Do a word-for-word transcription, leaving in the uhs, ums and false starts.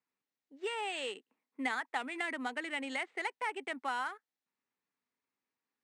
ஏ நான் தமிழ்நாடு மகளிர் அணில செலக்ட் ஆகிட்டேன்பா.